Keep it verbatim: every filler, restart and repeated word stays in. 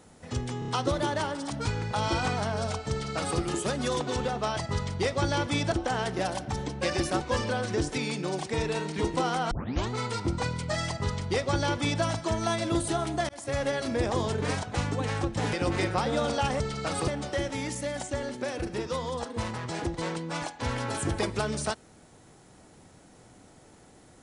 Adorarán, ah, tan solo un sueño duraba. Llego a la vida talla, que desea contra el destino querer triunfar. Llego a la vida con la ilusión de ser el mejor, pero que fallo la gente, dice es el perdedor. Con su templanza